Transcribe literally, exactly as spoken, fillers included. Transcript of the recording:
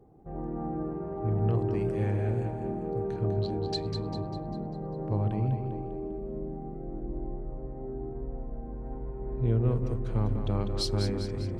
You're not the air that comes into your body. You're not the carbon dioxide that you